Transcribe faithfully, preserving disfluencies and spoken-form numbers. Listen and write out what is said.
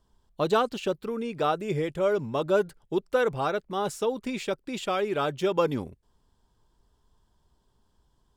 અજાતશત્રુની ગાદી હેઠળ મગધ ઉત્તર ભારતમાં સૌથી શક્તિશાળી રાજ્ય બન્યું.